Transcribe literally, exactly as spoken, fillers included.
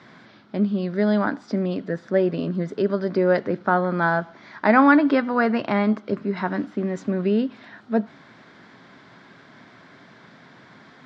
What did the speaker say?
and he really wants to meet this lady, and he was able to do it. They fall in love. I don't want to give away the end if you haven't seen this movie, but